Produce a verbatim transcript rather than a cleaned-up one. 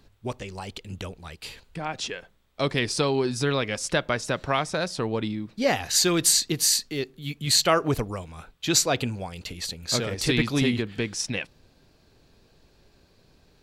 what they like and don't like. Gotcha. Okay, so is there like a step-by-step process, or what do you... Yeah, so it's it's it, you, you start with aroma, just like in wine tasting. So okay, typically, so you take a big sniff.